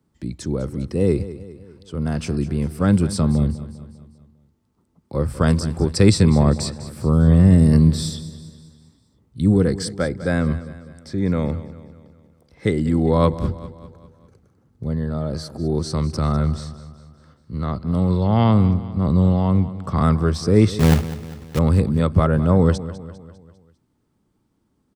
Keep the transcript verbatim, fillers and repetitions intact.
speak to every day. So naturally being friends with someone, or friends in quotation marks, friends, you would expect them to, you know, hit you up when you're not at school sometimes. Not no long, not no long conversation. Don't hit me up out of nowhere.